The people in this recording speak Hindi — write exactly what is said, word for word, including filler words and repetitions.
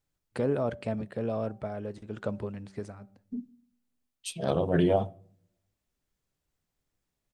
कल और केमिकल और बायोलॉजिकल कंपोनेंट्स के साथ। चलो बढ़िया।